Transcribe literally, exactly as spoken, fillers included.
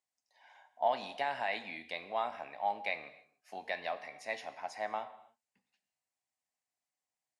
我而家喺愉景灣恆安徑，附近有停車場泊車嗎？